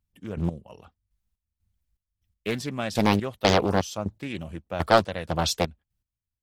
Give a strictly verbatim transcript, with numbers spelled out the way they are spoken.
yön muualla. Ensimmäisenä johtajaurossaan Tiino hyppää kaltereita vasten,